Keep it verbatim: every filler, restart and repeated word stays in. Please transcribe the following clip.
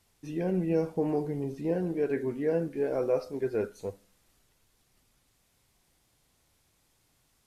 Wir homogenisieren, wir regulieren, wir erlassen Gesetze.